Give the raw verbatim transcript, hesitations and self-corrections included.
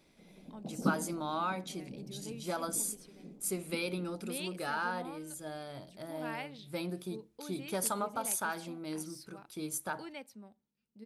de quase morte, de, de elas se verem em outros lugares, é, é, vendo que, que, que é só uma passagem mesmo pro que está